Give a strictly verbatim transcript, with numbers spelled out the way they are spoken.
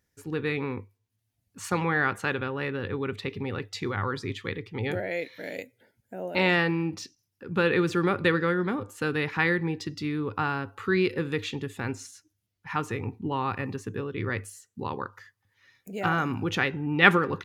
living somewhere outside of L A that it would have taken me like two hours each way to commute. Right, right. L A. And, but it was remote. They were going remote. So they hired me to do uh, pre-eviction defense housing law and disability rights law work, yeah. um, which I never looked